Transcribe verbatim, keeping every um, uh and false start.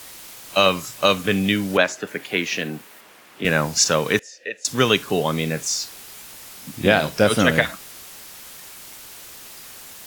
of of the new Westification, you know. So it's it's really cool. I mean, it's yeah, you know, definitely. Go check out.